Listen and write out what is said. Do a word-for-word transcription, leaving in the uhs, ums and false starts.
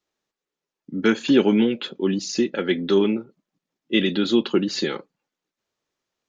Buffy remonte au lycée avec Dawn et les deux autres lycéens.